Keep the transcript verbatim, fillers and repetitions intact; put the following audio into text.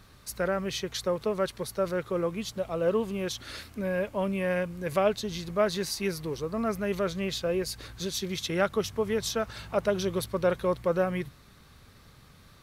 Staramy się kształtować postawy ekologiczne, ale również o nie walczyć i dbać jest, jest dużo. Dla nas najważniejsza jest rzeczywiście jakość powietrza, a także gospodarka odpadami.